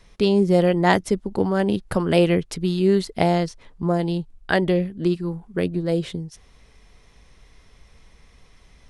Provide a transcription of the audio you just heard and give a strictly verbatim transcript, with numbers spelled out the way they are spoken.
things that are not typical money come later to be used as money under legal regulations.